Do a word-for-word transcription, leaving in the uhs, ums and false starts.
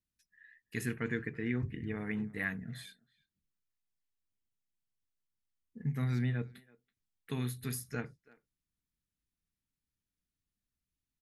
que es el partido que te digo que lleva veinte años. Entonces, mira, todo esto está